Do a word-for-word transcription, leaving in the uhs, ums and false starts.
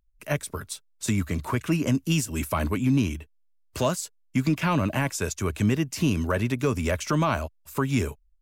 experts so you can quickly and easily find what you need. Plus, you can count on access to a committed team ready to go the extra mile for you.